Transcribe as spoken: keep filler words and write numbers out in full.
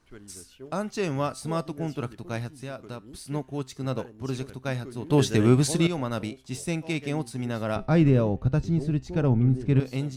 アンチェーンはスマートコントラクト開発や ダップス の構築などプロジェクト開発を通して ウェブスリー を学び実践経験を積みながらアイデアを形にする力を身につけるエンジニア